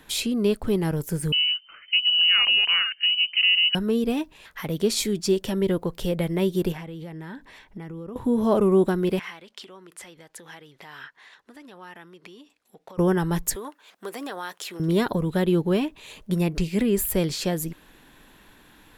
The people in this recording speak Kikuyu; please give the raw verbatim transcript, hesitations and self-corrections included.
Ciine kwina ruthuthura rugamĩire harĩ gĩcunjĩ kĩa mĩrongo kenda na igĩrĩ harĩ igana, naruo rũhuho rũrũgamire harĩ kilomita ithatũ harĩ ithaa. Mũthenya wa Aramithi gũkorwo na matu. Mũthenya wa Kiumia ũrugarĩ ũgwe nginya degrees Celsius